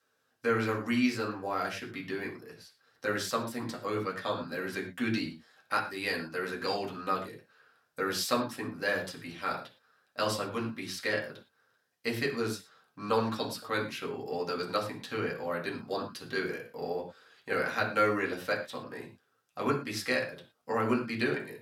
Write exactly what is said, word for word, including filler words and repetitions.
There is a reason why I should be doing this. There is something to overcome. There is a goodie at the end. There is a golden nugget. There is something there to be had. Else I wouldn't be scared. If it was non-consequential, or there was nothing to it, or I didn't want to do it, or, you know, it had no real effect on me, I wouldn't be scared, or I wouldn't be doing it.